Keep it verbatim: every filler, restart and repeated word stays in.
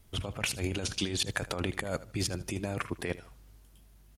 Els va perseguir l'Església Catòlica Bizantina Rutena.